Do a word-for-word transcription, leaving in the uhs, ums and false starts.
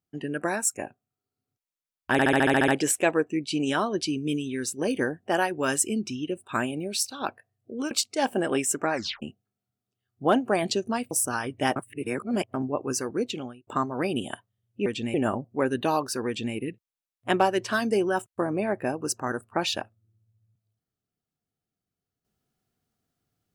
in Nebraska. I, I, I discovered through genealogy many years later that I was indeed of pioneer stock, which definitely surprised me. One branch of my side that from what was originally Pomerania, you know, where the dogs originated, and by the time they left for America was part of Prussia.